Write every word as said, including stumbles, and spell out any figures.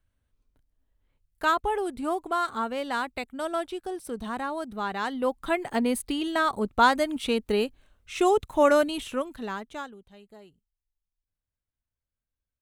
કાપડ ઉદ્યોગમાં આવેલા ટેકનોલોજીકલ સુધારાઓ દ્વારા લોખંડ અને સ્ટીલના ઉત્પાદન ક્ષેત્રે શોધખોળોની શૃંખલા ચાલુ થઈ ગઈ.